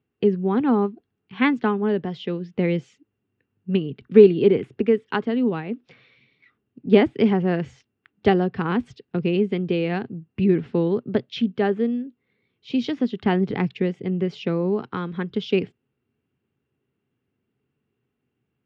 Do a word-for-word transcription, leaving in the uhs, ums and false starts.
is one of, hands down, one of the best shows there is made. Really, it is. Because I'll tell you why. Yes, it has a stellar cast. Okay, Zendaya, beautiful. But she doesn't, she's just such a talented actress in this show. Um, Hunter Schafer